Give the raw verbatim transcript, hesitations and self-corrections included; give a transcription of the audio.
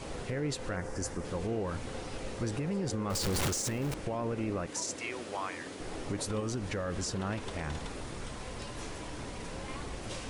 Harry's practice with the oar was giving his muscles the same quality like steel wire, which those of Jarvis and I had.